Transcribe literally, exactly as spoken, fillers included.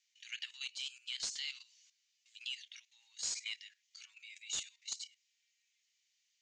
Трудовой день не оставил в них другого следа, кроме веселости.